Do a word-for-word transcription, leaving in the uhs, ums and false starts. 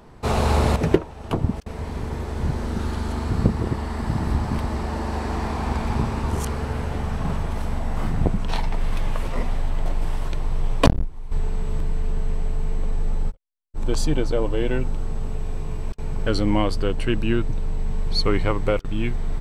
The seat is elevated, as in Mazda Tribute, so you have a better view.